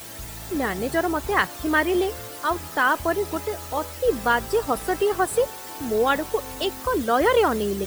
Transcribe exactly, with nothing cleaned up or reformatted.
Manager मते आखि मारिले आउ तापरे गोटे अति बाजे हसटी हसी मो आड़ को एक लय रे अनेइले।